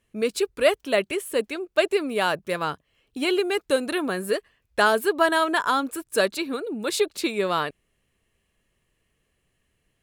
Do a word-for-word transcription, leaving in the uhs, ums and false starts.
مےٚ چھ پرٛیتھ لٹہ سٔتم پٔتم یاد پیوان ییٚلہ مےٚ توٚنٛدرِ منٛزٕ تازٕ بناونہٕ آمژِ ژۄچہ ہنٛد مشک چھ یوان۔